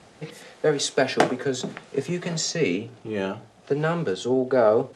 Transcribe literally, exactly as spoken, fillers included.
Very special, because if you can see, yeah, the numbers all go